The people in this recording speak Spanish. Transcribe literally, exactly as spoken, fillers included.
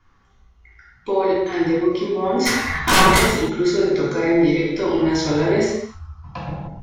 Paul and the Bucking Bones, antes incluso de tocar en directo una sola vez.